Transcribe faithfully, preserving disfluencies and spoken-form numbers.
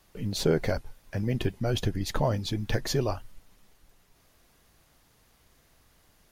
in Sirkap and minted most of his coins in Taxila.